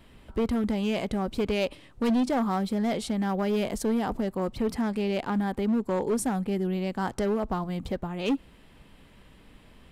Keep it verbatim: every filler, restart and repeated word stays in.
ပေထုံထန်ရဲ့အတော်ဖြစ်တဲ့ဝန်ကြီးချုပ်ဟောင်းရင်လက်ရှင်နာဝဲရဲ့အစိုးရအဖွဲ့ကိုဖြုတ်ချခဲ့တဲ့အာဏာသိမ်းမှုကိုဦးဆောင်ခဲ့သူတွေကတအုပ်အပါဝင်ဖြစ်ပါတယ်